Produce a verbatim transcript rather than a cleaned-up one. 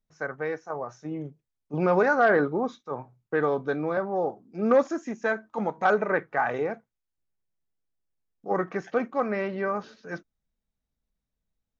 cerveza o así, pues me voy a dar el gusto, pero de nuevo, no sé si sea como tal recaer, porque estoy con ellos, es